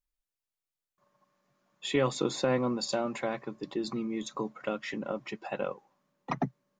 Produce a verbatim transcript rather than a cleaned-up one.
She also sang on the soundtrack of the Disney musical production of Geppetto.